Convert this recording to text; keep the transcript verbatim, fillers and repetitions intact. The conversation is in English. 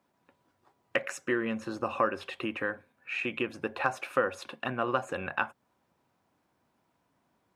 Experience is the hardest teacher. She gives the test first and the lesson after.